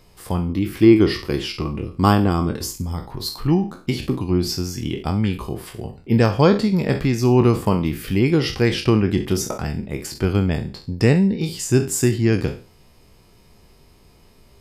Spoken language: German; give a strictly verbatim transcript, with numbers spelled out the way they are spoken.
von Die Pflegesprechstunde. Mein Name ist Markus Klug, ich begrüße Sie am Mikrofon. In der heutigen Episode von Die Pflegesprechstunde gibt es ein Experiment, denn ich sitze hier